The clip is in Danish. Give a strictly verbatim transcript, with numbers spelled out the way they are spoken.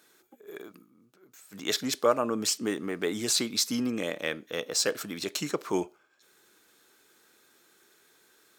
Øh, jeg skal lige spørge dig noget med, med, med, hvad I har set i stigning af, af, af salg, fordi hvis jeg kigger på